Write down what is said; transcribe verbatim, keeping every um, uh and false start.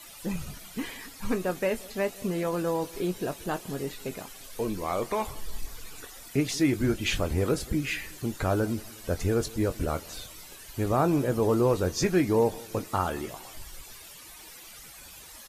Und der bestschwätzende Urlaub Evler Plattmut ist Finger. Und Walter? Ich sehe würdig von Heresbisch und Kallen, das Heresbier platt. Wir waren in Everolo seit sieben Jahren und all Jahr.